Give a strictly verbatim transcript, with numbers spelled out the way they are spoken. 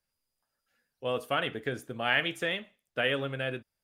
Well, it's funny because the Miami team, they eliminated